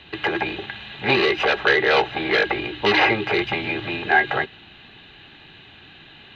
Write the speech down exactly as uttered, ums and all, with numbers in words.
to the V H F radio via the Ocean K G U V nine twenty.